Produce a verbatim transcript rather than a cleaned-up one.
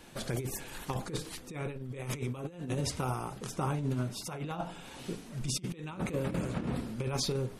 aurkeztearen beharrik baden, ez da hain zaila, disiplinak, beraz,